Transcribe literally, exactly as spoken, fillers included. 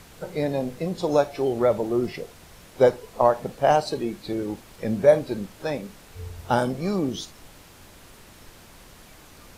in an intellectual revolution, that our capacity to invent and think and use